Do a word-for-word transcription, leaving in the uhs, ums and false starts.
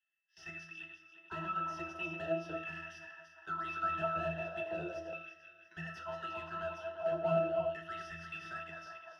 sixty. I know that sixty minutes have passed. The reason I know that is because minutes only increments by one every sixty seconds.